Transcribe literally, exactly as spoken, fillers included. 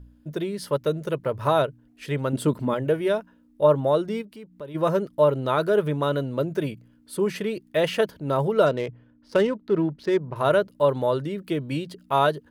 मंत्री स्वतंत्र प्रभार श्री मनसुख मांडविया और मालदीव की परिवहन और नागर विमानन मंत्री सुश्री ऐशथ नाहुला ने संयुक्त रूप से भारत और मालदीव के बीच आज